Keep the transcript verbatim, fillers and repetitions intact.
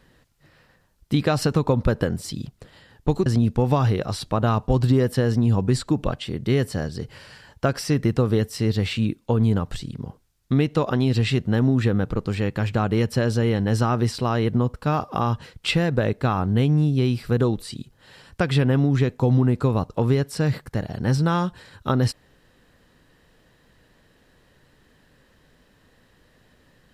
Týká se to kompetencí. Pokud z ní povahy a spadá pod diecézního biskupa či diecézi, tak si tyto věci řeší oni napřímo. My to ani řešit nemůžeme, protože každá diecéze je nezávislá jednotka a ČBK není jejich vedoucí, takže nemůže komunikovat o věcech, které nezná a nes...